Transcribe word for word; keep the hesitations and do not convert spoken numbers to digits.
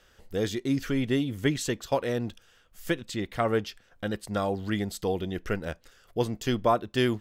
There's your E three D V six hot end fitted to your carriage, and it's now reinstalled in your printer. Wasn't too bad to do.